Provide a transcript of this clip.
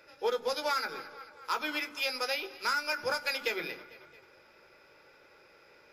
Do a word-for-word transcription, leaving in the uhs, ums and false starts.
ஒரு பொதுவானது. அபிவிருத்தி என்பதை நாங்கள் புறக்கணிக்கவில்லை.